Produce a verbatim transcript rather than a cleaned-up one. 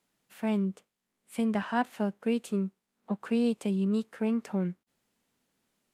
friend, send a heartfelt greeting, or create a unique ringtone.